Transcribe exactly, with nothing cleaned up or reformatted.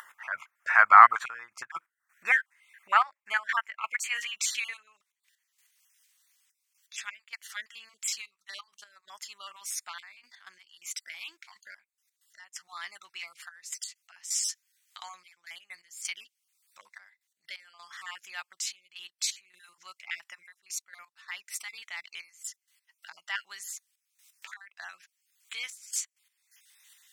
have have the opportunity to do. Yeah. Well, they'll have the opportunity to try and get funding to build the multimodal spine on the East Bank. That's one. It'll be our first bus-only lane in the city. They'll have the opportunity to look at the Murfreesboro Pike study. That is, uh, that was part of this